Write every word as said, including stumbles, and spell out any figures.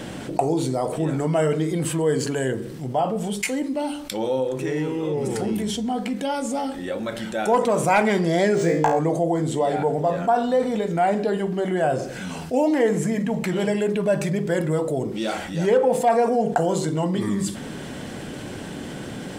gqozi kakhulu noma yona influence leyo ubaba uVusicimba oh okay ufundisa uMakitaza yeah uMakitaza kodwa zange ngenze lokho kwenziwa yibo ngoba kubalekile nayo into yokumele uyazi ungenzi into ugibele kulento bathini iband wekhona yebo fake kugqozi noma